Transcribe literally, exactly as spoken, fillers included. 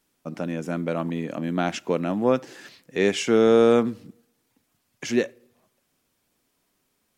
pillantani az ember, ami, ami máskor nem volt. És, és ugye